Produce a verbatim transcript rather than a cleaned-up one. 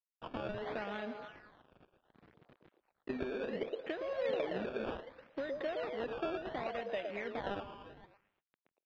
all the time. Good. Good. We're good. We're so excited that you're back.